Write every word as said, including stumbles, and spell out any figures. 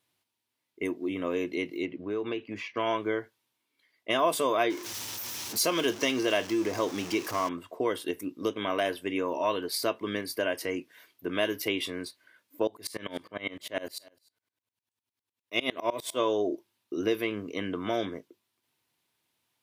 It you know it it, it will make you stronger. And also, I some of the things that I do to help me get calm, of course, if you look at my last video, all of the supplements that I take, the meditations, focusing on playing chess, and also living in the moment.